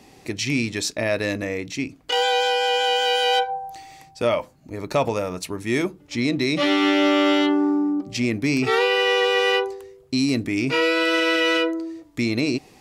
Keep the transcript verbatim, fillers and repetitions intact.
a G, just add in a G. So we have a couple there. Let's review. G and D, G and B, E and B, B and E,